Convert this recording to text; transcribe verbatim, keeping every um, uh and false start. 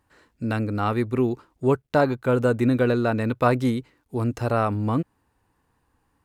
ನಂಗ್ ನಾವಿಬ್ರೂ ಒಟ್ಟಾಗ್ ಕಳ್ದ ದಿನಗಳೆಲ್ಲ ನೆನ್ಪಾಗಿ ಒಂಥರ ಮಂಕ್.